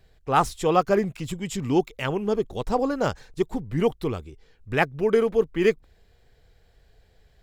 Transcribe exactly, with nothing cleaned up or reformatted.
Class চলাকালীন কিছু কিছু লোক এমনভাবে কথা বলে না যে খুব বিরক্ত লাগে। ব্ল্যাকবোর্ডের ওপর পেরেক